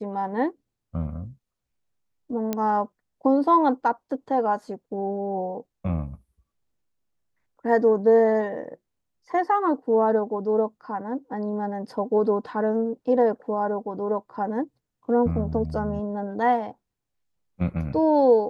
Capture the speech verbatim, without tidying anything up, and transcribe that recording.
있지만은 응, 뭔가 본성은 따뜻해가지고 응. 그래도 늘 세상을 구하려고 노력하는 아니면은 적어도 다른 일을 구하려고 노력하는 그런 공통점이 음, 있는데 음, 음, 또